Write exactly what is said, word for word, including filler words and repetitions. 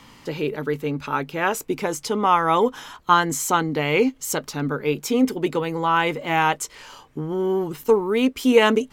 to Hate Everything podcast, because tomorrow on Sunday, September eighteenth, we'll be going live at three p.m.